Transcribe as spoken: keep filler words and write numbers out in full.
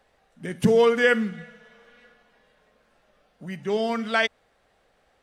They told him, we don't like